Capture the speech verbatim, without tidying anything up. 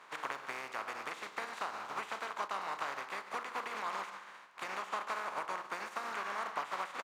করে পেয়ে যাবেন বেশি পেনশন। ভবিষ্যতের কথা মাথায় রেখে কোটি কোটি মানুষ কেন্দ্র সরকারের অটল পেনশন যোজনার পাশাপাশি